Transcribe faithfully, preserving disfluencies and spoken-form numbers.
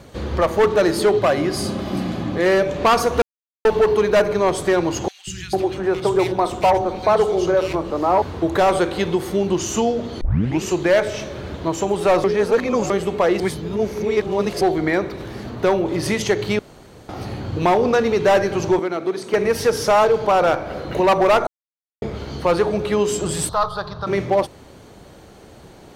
para fortalecer o país. É, passa também a oportunidade que nós temos como sugestão, como sugestão de algumas pautas para o Congresso Nacional. O caso aqui do Fundo Sul, do Sudeste. Nós somos as organizações do país, não foi no desenvolvimento. Então, existe aqui uma unanimidade entre os governadores que é necessário para colaborar, fazer com que os, os estados aqui também possam